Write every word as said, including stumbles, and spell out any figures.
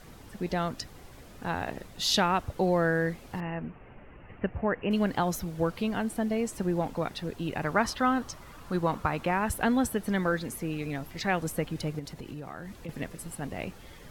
So we don't uh, shop or um, support anyone else working on Sundays. So we won't go out to eat at a restaurant. We won't buy gas unless it's an emergency. You know, if your child is sick, you take them to the E R, if and if it's a Sunday.